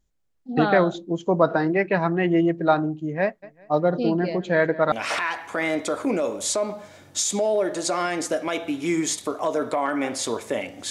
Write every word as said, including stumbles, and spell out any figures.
ठीक है, हाँ। उस उसको बताएंगे कि हमने ये ये प्लानिंग की है, अगर ठीक तूने है। कुछ ऐड करा। A hat print or who knows, some smaller designs that might be used for other garments or things.